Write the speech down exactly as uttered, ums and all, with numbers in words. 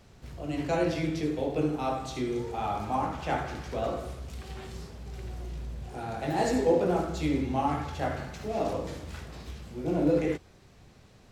I want to encourage you to open up to uh, Mark chapter twelve. Uh, and as you open up to Mark chapter twelve, we're going to look at